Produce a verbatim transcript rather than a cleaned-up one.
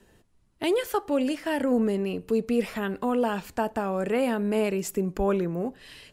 Ένιωθα πολύ χαρούμενη που υπήρχαν όλα αυτά τα ωραία μέρη στην πόλη μου